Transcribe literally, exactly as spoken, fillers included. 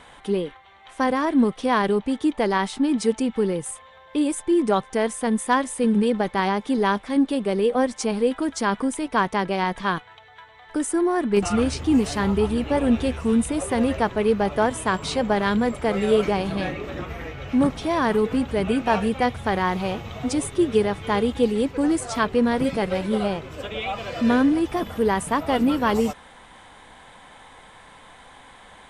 ले फरार मुख्य आरोपी की तलाश में जुटी पुलिस। एएसपी डॉक्टर संसार सिंह ने बताया कि लाखन के गले और चेहरे को चाकू से काटा गया था। कुसुम और बिजनेश की निशानदेही पर उनके खून से सने कपड़े बतौर साक्ष्य बरामद कर लिए गए हैं। मुख्य आरोपी प्रदीप अभी तक फरार है, जिसकी गिरफ्तारी के लिए पुलिस छापेमारी कर रही है। मामले का खुलासा करने वाली